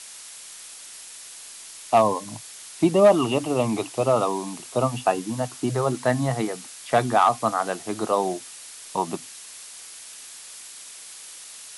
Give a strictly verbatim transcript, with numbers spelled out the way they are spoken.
اه، في دول غير انجلترا، لو انجلترا مش عايزينك في دول تانية هي بتشجع اصلا على الهجرة و... وبت...